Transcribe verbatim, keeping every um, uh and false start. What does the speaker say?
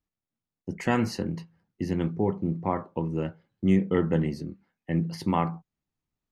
The Transcend is an important part of the New Urbanism and Smart